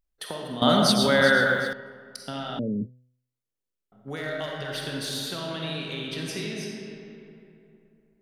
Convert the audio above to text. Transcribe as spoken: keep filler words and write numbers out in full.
twelve months where, um, where, uh, there's been so many agencies